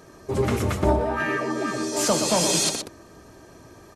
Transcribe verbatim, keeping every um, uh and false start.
So funky.